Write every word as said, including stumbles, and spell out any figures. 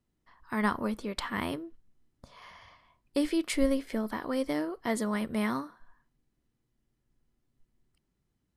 are not worth your time. If you truly feel that way though, as a white male,